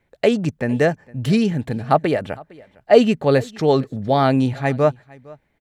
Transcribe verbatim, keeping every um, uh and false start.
ꯑꯩꯒꯤ ꯇꯟꯗ ꯘꯤ ꯍꯟꯊꯅ ꯍꯥꯞꯄ ꯌꯥꯗ꯭ꯔꯥ? ꯑꯩꯒꯤ ꯀꯣꯂꯦꯁꯇ꯭ꯔꯣꯜ ꯋꯥꯡꯉꯤ ꯍꯥꯏꯕ